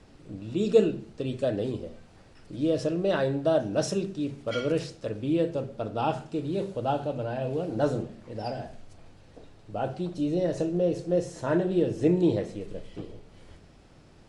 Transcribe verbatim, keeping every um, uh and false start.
Legal तरीका नहीं है। ये असल में आइंदा नस्ल की परवरिश, तरबियत और पर्दाख्त के लिए खुदा का बनाया हुआ नज़्म है, इदारा है। बाकी चीज़ें असल में इसमें सानवी और ज़िम्नी हैसियत रखती हैं।